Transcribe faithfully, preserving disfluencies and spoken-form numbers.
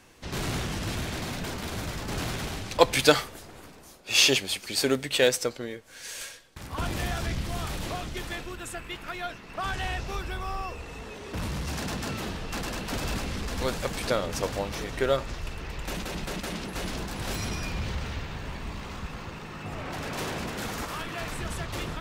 Oh putain. Chier, je me suis pris le seul obus qui reste un peu mieux. Allez avec moi, occupez-vous de cette mitrailleuse. Allez, bougez-vous. Oh, oh putain, ça va prendre que là.